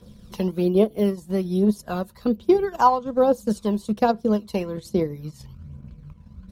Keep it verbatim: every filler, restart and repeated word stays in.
Convenient is the use of computer algebra systems to calculate Taylor series.